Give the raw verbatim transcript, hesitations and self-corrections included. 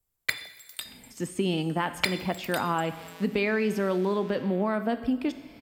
To seeing that's going to catch your eye. The berries are a little bit more of a pinkish